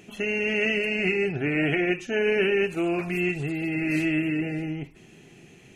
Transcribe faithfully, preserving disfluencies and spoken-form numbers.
in rege Domini.